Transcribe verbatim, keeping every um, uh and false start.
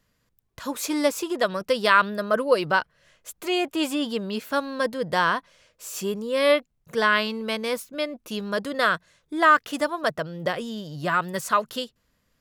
ꯊꯧꯁꯤꯜ ꯑꯁꯤꯒꯤꯗꯃꯛꯇ ꯌꯥꯝꯅ ꯃꯔꯨꯑꯣꯏꯕ ꯁ꯭ꯇ꯭ꯔꯦꯇꯦꯖꯤꯒꯤ ꯃꯤꯐꯝ ꯑꯗꯨꯗ ꯁꯦꯅꯤꯌꯔ ꯀ꯭ꯂꯥꯌꯦꯟꯠ ꯃꯦꯅꯦꯖꯃꯦꯟꯠ ꯇꯤꯝ ꯑꯗꯨꯅ ꯂꯥꯛꯈꯤꯗꯕ ꯃꯇꯝꯗ ꯑꯩ ꯌꯥꯝꯅ ꯁꯥꯎꯈꯤ꯫